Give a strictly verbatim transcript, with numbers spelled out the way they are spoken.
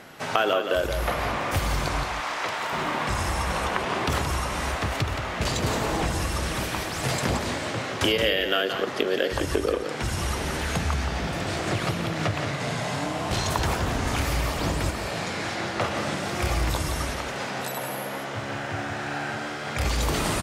I love that. Yeah, nice for teammate actually took over.